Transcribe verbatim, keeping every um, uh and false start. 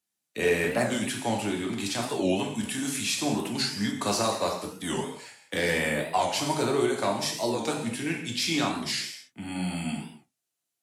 Ee, ben de ütü kontrol ediyorum. Geçen hafta oğlum ütüyü fişte unutmuş, büyük kaza atlattık diyor. Ee, akşama kadar öyle kalmış. Allah'tan ütünün içi yanmış. Hmm.